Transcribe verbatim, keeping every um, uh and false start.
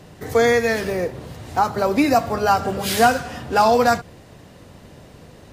Fue de, de, aplaudida por la comunidad la obra